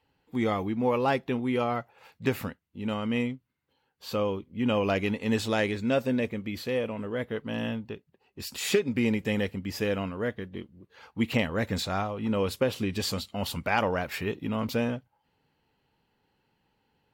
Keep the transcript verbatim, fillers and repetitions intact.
we are. We more alike than we are different. You know what I mean? So, you know, like, and, and it's like, it's nothing that can be said on the record, man. That it shouldn't be anything that can be said on the record that we can't reconcile, you know, especially just on, on some battle rap shit. You know what I'm saying?